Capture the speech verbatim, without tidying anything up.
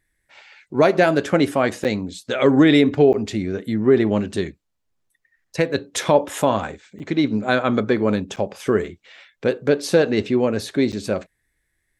Write down the twenty-five things that are really important to you that you really want to do. Take the top five. You could even, I'm a big one in top three, but but certainly if you want to squeeze yourself,